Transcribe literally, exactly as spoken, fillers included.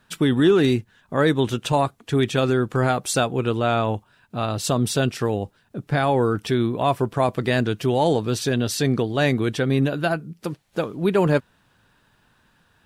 we really are able to talk to each other, perhaps that would allow uh, some central power to offer propaganda to all of us in a single language. I mean, that the, the, we don't have